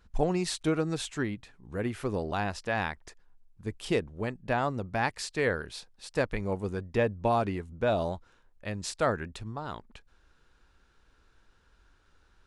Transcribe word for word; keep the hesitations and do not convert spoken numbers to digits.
Pony stood on the street, ready for the last act. The kid went down the back stairs, stepping over the dead body of Belle, and started to mount.